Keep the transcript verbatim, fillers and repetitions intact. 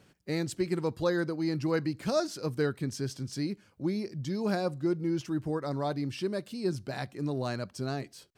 And speaking of a player that we enjoy because of their consistency, we do have good news to report on Radim Simek. He is back in the lineup tonight.